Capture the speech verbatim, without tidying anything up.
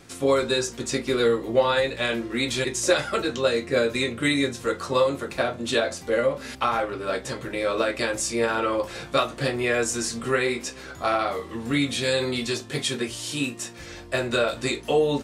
for this particular wine and region. It sounded like uh, the ingredients for a clone for Captain Jack Sparrow. I really like Tempranillo, like Anciano. Valdepeñas is this great uh, region. You just picture the heat and the, the old